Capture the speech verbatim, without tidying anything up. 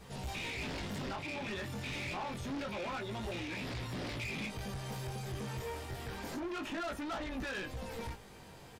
나쁜 놈이네. 아, 지 혼자서 워낙 이만 먹었네. 공격해라 슬라임들.